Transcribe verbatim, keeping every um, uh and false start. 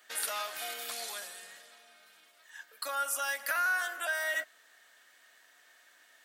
Cause I can't wait.